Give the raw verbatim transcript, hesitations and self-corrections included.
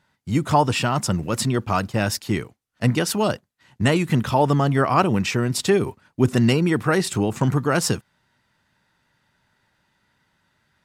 You call the shots on what's in your podcast queue. And guess what? Now you can call them on your auto insurance too with the Name Your Price tool from Progressive.